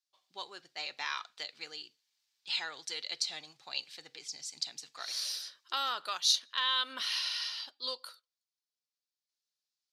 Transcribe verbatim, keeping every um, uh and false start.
what were they about that really heralded a turning point for the business in terms of growth? Oh, gosh. Um, look,